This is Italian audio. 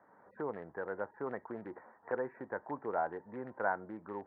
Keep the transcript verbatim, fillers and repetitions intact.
interrogazione, quindi crescita culturale di entrambi i gruppi